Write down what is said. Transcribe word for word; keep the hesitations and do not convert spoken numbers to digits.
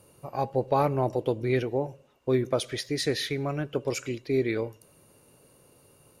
Από πάνω από τον πύργο ο υπασπιστής εσήμανε το προσκλητήριο